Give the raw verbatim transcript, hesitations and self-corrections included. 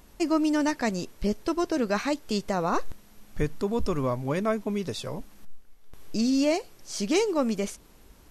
ゴミの中にペットボトルが入っていたわ。ペットボトルは燃えないゴミでしょ？いいえ、資源ゴミです。